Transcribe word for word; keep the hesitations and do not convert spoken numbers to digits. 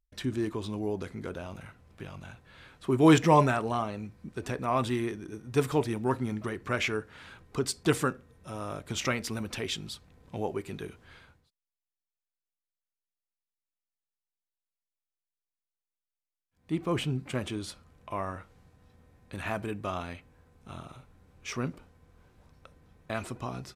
Two vehicles in the world that can go down there beyond that. So we've always drawn that line. The technology, the difficulty of working in great pressure puts different uh, constraints and limitations on what we can do. Deep ocean trenches are inhabited by uh, shrimp, amphipods,